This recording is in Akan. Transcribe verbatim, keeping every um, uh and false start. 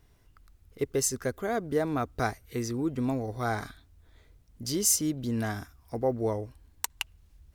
Epɛsikakrabea mapa edzi wo dwuma wɔ hɔ a G C B na ɔbɔboa wo.